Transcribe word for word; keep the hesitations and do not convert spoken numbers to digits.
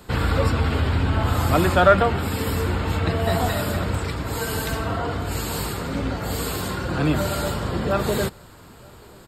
మళ్ళీ సార్ అంటావు అని